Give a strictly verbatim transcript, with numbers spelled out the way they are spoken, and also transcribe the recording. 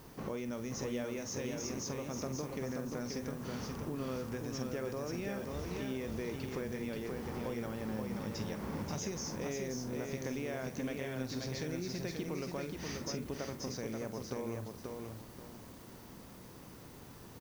Hoy en audiencia ya había seis, y solo faltan dos que vienen en tránsito. Uno desde Santiago todavía y el de que fue detenido ayer, hoy en la mañana en Chillán. Así es, eh, la Fiscalía estima que hay una asociación ilícita aquí, por lo cual se imputa responsabilidad por todos los